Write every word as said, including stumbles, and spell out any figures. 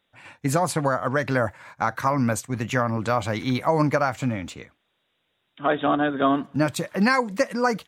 He's also a regular uh, columnist with the journal dot I E. Owen, good afternoon to you. Hi, Sean. How's it going? Now, to, now th- like,